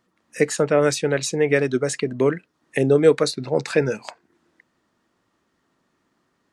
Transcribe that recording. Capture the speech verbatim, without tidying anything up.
ex-international sénégalais de basket-ball, est nommé au poste d'entraîneur.